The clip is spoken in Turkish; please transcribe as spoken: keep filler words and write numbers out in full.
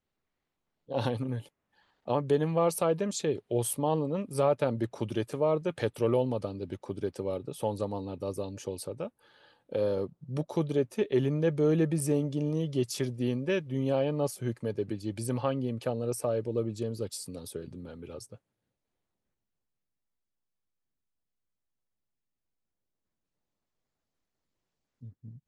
Aynen öyle. Ama benim varsaydığım şey Osmanlı'nın zaten bir kudreti vardı. Petrol olmadan da bir kudreti vardı. Son zamanlarda azalmış olsa da. Ee, bu kudreti elinde böyle bir zenginliği geçirdiğinde dünyaya nasıl hükmedebileceği, bizim hangi imkanlara sahip olabileceğimiz açısından söyledim ben biraz da. Hı hı.